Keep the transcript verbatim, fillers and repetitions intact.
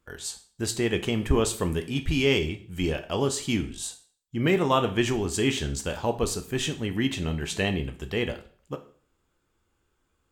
This data came to us from the E P A via Ellis Hughes. You made a lot of visualizations that help us efficiently reach an understanding of the data.